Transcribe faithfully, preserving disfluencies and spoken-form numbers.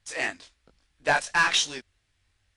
end. That's actually